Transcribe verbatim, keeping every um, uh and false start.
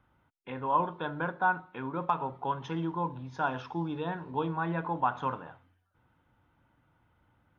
Edo aurten bertan Europako Kontseiluko Giza Eskubideen Goi Mailako Batzordea.